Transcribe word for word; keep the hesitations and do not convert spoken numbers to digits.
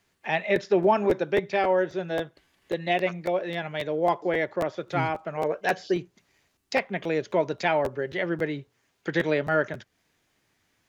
And it's the one with the big towers and the, the netting, go, you know, I mean, the walkway across the top and all that. That's the, technically it's called the Tower Bridge. Everybody, particularly Americans,